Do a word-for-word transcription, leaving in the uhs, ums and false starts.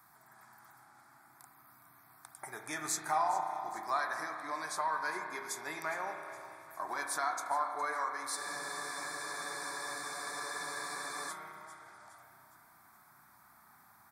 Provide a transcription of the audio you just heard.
You know, give us a call. We'll be glad to help you on this R V. Give us an email. Our website's Parkway R V Center.